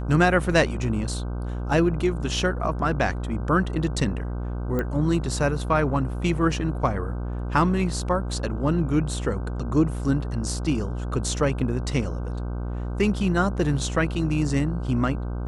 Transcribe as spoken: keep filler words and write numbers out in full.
No matter for that, Eugenius. I would give the shirt off my back to be burnt into tinder, were it only to satisfy one feverish inquirer how many sparks at one good stroke a good flint and steel could strike into the tail of it. Think ye not that in striking these in he might,